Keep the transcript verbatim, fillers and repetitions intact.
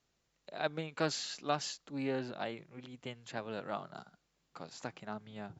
I mean, cause last two years I really didn't travel around ah, cause stuck in army ah.